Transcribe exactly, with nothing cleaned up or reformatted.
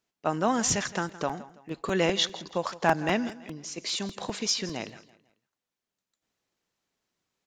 Pendant un certain temps, le collège comporta même une section professionnelle.